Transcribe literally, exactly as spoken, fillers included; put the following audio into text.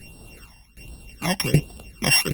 Okay, let's see.